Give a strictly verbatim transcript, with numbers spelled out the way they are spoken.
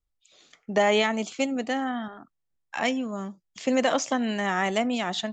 ده يعني الفيلم ده، ايوه الفيلم ده اصلا عالمي عشان